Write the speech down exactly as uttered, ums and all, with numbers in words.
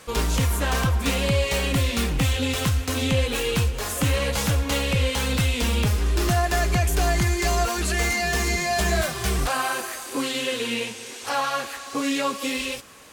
Учиться били, били, ели, все шумели. На ногах стою я уже еле-еле. Ах, у ели, ах, у елки.